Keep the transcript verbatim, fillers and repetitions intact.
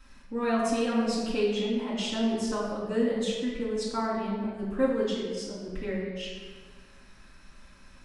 Royalty on this occasion had shown itself a good and scrupulous guardian of the privileges of the peerage.